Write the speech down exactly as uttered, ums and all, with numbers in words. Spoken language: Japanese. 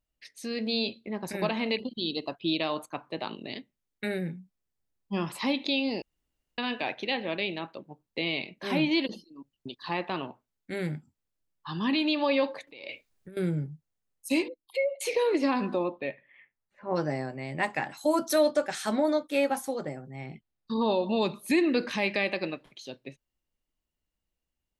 普通になんかそこらうん。辺で手に入れたピーラーを使ってたのね。うん。でも最近、なんか切れ味悪いなと思って、貝うん。印のに変えたの。うん。あまりにも良くて、うん。全然違うじゃんと思って。そうだよね。なんか、包丁とか刃物系はそうだよね。そう、もう全部買い替えたくなってきちゃって。